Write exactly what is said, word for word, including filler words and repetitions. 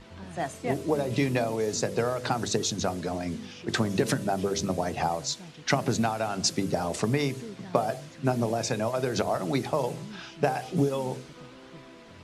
Yeah. What I do know is that there are conversations ongoing between different members in the White House. Trump is not on speed dial for me, but nonetheless, I know others are, and we hope that we'll